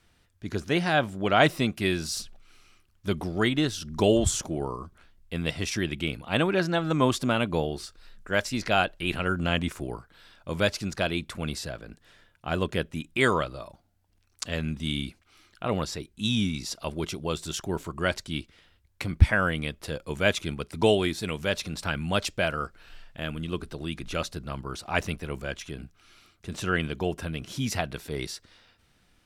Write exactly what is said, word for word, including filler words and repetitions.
because they have what I think is the greatest goal scorer in the history of the game. I know he doesn't have the most amount of goals. Gretzky's got eight hundred ninety-four. Ovechkin's got eight twenty-seven. I look at the era, though, and the, I don't want to say ease of which it was to score for Gretzky, comparing it to Ovechkin, but the goalies in Ovechkin's time much better. And when you look at the league-adjusted numbers, I think that Ovechkin, considering the goaltending he's had to face,